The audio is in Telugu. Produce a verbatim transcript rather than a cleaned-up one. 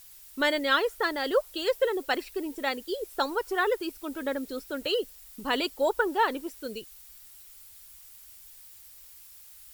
మన న్యాయస్థానాలు కేసులను పరిష్కరించడానికి సంవత్సరాలు తీసుకుంటుండడం చూస్తుంటే భలే కోపంగా అనిపిస్తుంది.